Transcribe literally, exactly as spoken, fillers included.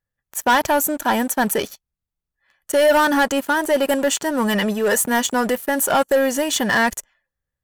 zweitausenddreiundzwanzig. Teheran hat die feindseligen Bestimmungen im U S National Defense Authorization Act